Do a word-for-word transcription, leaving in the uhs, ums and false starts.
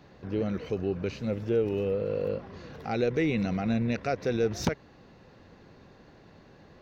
ديوان الحبوب باش نبداو على بينه، معناها النقاط اللي بسك